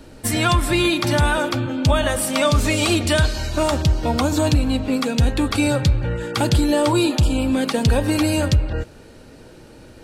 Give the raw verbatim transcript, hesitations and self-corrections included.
Sio vita, wala sio vita. Oh, wa mwanzo alinipinga matukio, akila wiki matangavilio.